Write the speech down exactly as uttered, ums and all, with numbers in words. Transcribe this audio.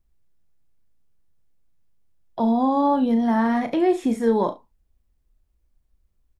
哦，原来，因为其实我